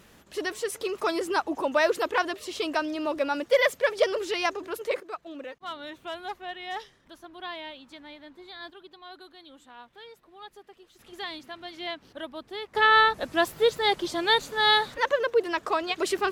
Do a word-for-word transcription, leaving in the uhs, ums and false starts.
Przede wszystkim koniec z nauką, bo ja już naprawdę przysięgam, nie mogę. Mamy tyle sprawdzianów, że ja po prostu ja chyba umrę. Mamy już plan na ferie. Do Samuraja idzie na jeden tydzień, a na drugi do Małego Geniusza. To jest kumulacja takich wszystkich zajęć. Tam będzie robotyka, plastyczne, jakieś taneczne. Na pewno pójdę na konie, bo się